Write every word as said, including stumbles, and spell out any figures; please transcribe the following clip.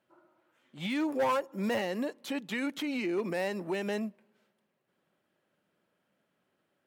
You want men to do to you, men, women,